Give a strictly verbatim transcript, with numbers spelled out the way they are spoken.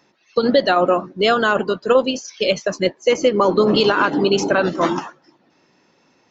Kun bedaŭro, Leonardo trovis, ke estas necese maldungi la administranton.